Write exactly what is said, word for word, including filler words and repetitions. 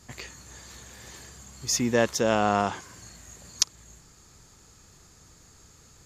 We see that uh,